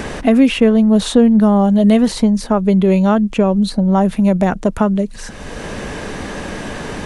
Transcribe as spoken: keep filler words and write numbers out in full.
Every shilling was soon gone, and ever since I've been doing odd jobs and loafing about the publics.